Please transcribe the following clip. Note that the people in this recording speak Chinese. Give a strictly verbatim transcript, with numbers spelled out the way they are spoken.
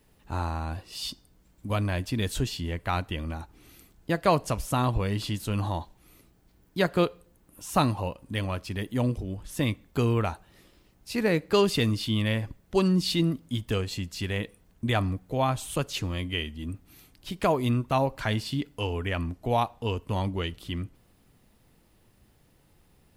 啊，原来这个出世的家庭啦，也到十三岁的时阵吼，也阁送予另外一个养父姓高啦。这个高先生呢，本身伊就是一个念歌说唱的艺人，去到因兜开始学念歌、学弹乐器。